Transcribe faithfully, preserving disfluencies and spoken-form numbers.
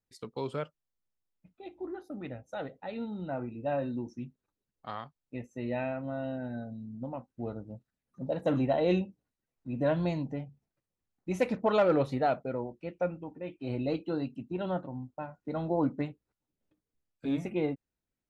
¿Esto puedo usar? Es que es curioso, mira, ¿sabes? Hay una habilidad de Luffy Ah, que se llama, no me acuerdo, contar esta habilidad. Él literalmente dice que es por la velocidad, pero ¿qué tanto cree que es el hecho de que tira una trompa, tira un golpe, que dice sí. que